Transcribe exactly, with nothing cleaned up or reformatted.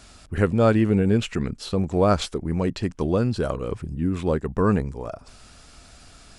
We have not even an instrument, some glass that we might take the lens out of and use like a burning glass.